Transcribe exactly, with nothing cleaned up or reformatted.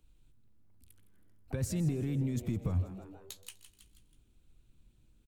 Person dey read newspaper.